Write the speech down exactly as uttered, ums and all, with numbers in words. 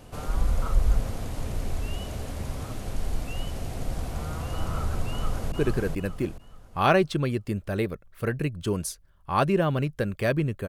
பெறுகிற தினத்தில் ஆராய்ச்சி மையத்தின் தலைவர் ஃபிரடரிக் ஜோன்ஸ் ஆதிராமனைத் தன் கேபினுக்கு